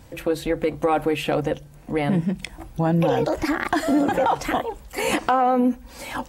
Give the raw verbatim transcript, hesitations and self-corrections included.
which was your big Broadway show that ran mm-hmm. one month. Little time, little time. Um,